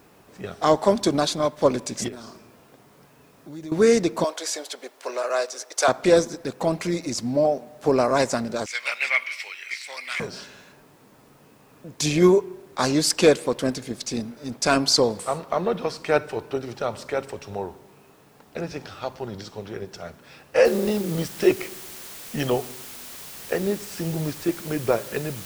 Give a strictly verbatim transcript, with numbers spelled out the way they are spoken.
Yeah. I'll come to national politics yes. now. With the way the country seems to be polarized, it appears that the country is more polarized than it has ever been before, yes. before now. Yes. Do you, are you scared for twenty fifteen in terms of... I'm, I'm not just scared for twenty fifteen, I'm scared for tomorrow. Anything can happen in this country anytime. Any mistake, you know, any single mistake made by any